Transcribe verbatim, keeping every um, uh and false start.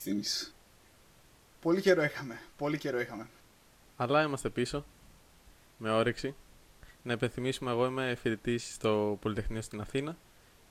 ευθύνης. Πολύ καιρό είχαμε, πολύ καιρό είχαμε. Αλλά είμαστε πίσω, με όρεξη. Να υπενθυμίσουμε, εγώ είμαι φοιτητής στο Πολυτεχνείο στην Αθήνα